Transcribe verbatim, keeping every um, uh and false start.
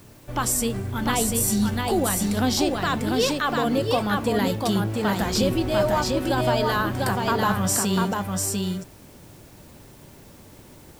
Passez en Haïti ou à l'étranger, pas oublier abonner, commenter, liker, partager vidéo, partager travail là, capable d'avancer.